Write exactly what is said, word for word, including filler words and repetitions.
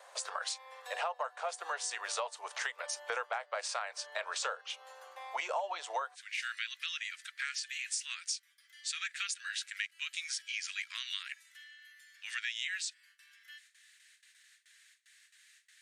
customers and help our customers see results with treatments that are backed by science and research. We always work to ensure availability of capacity and slots so that customers can make bookings easily online. Over the years,